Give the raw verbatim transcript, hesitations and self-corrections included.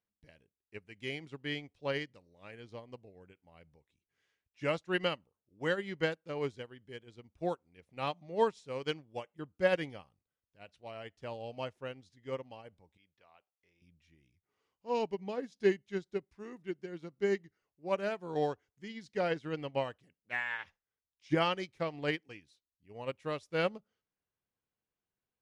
bet it. If the games are being played, the line is on the board at MyBookie. Just remember, where you bet, though, is every bit as important, if not more so, than what you're betting on. That's why I tell all my friends to go to my bookie dot a g. Oh, but my state just approved it. There's a big whatever, or these guys are in the market. Nah, Johnny-come-latelys. You want to trust them?